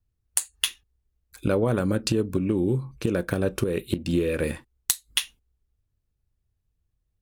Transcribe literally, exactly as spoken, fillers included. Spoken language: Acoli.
lawala ma tye blue ki lakala twer i dyere.